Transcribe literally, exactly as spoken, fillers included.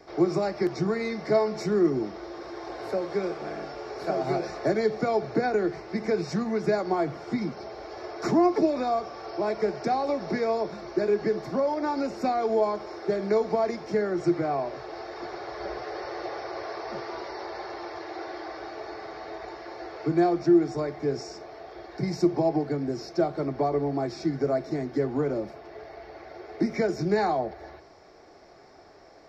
was like a dream come true. Felt good, man. Felt uh, good. And it felt better because Drew was at my feet, crumpled up like a dollar bill that had been thrown on the sidewalk that nobody cares about. But now Drew is like this piece of bubble gum that's stuck on the bottom of my shoe that I can't get rid of. Because now,